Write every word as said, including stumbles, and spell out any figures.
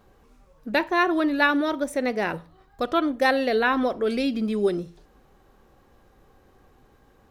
Dakar woni laamorgo Sénégal ko ton galle laamorɗo leydi ndi woni